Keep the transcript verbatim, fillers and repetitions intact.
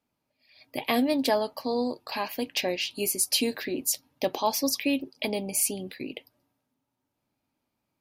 The Evangelical Catholic Church uses two creeds: the Apostles' Creed and the Nicene Creed.